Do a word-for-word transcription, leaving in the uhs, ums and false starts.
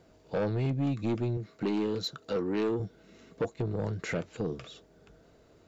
Or maybe giving players a real Pokemon trackers.